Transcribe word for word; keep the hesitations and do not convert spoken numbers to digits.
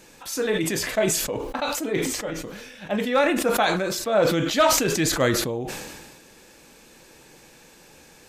Absolutely disgraceful. Absolutely disgraceful. And if you add into the fact that Spurs were just as disgraceful